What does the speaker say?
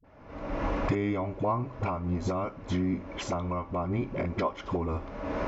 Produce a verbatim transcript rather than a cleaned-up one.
Tay Yong Kwang Thamizhavel G Sarangapani and George Collyer